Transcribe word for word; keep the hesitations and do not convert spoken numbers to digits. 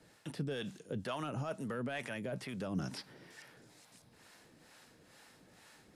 to the Donut Hut in Burbank, and I got two donuts.